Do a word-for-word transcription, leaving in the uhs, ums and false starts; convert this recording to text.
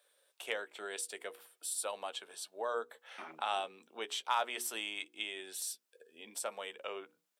characteristic of so much of his work, um, which obviously is in some way owed